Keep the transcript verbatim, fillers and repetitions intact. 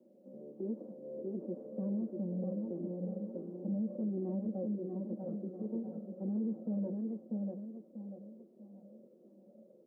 Estamos en una semana, Nation United by United by each other, and understand, and understand, and understand.